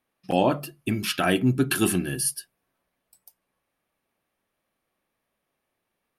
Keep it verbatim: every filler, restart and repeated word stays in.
Sport im Steigen begriffen ist.